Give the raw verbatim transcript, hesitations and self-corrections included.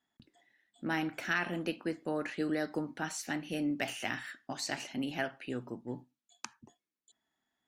Mae'n car yn digwydd bod rhywle o gwmpas fan hyn bellach, os all hynny helpu o gwbl.